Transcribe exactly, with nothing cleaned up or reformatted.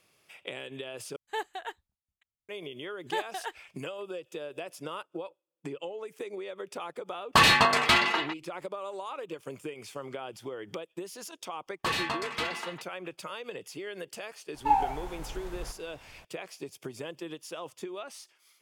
And uh, so, and you're a guest, know that uh, that's not what the only thing we ever talk about. We talk about a lot of different things from God's Word, but this is a topic that we do address from time to time, and it's here in the text as we've been moving through this uh, text. It's presented itself to us.